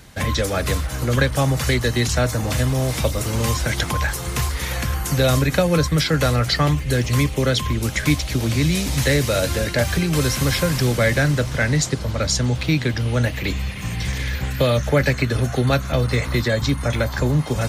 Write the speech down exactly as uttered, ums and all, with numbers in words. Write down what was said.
جواد یم. لومړی پام وکړئ د دې ساعت د مهمو خبرونو سرټکو ته. د امریکا ولسمشر ډانلډ ټرمپ د جمعې په ورځ په یو ټویټ کې ویلي دی به د ټاکلي ولسمشر جو بایدن د پرانیستي په مراسمو کې ګډون ونه کړي. په کوټه کې د حکومت او د احتجاجي پرلط کوونکو